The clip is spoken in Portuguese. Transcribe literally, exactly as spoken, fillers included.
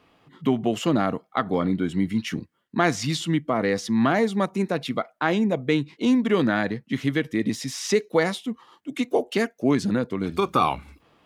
do Bolsonaro agora em dois mil e vinte e um. Mas isso me parece mais uma tentativa ainda bem embrionária de reverter esse sequestro do que qualquer coisa, né, Toledo? Total.